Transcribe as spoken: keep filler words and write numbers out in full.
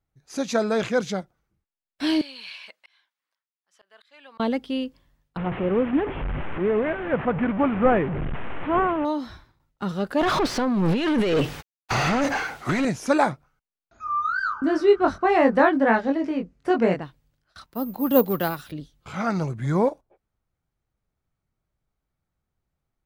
څه چل دی خیر شه صدرخیلو مالکې هغه فیروز نه دی فقیر ګل ځای هغه کره خو سم ویر دی ویلې سله د زوی په خپه یې درد راغلی دی ته بیده خپه ګوډه ګوډه اخلي ښه نو بیو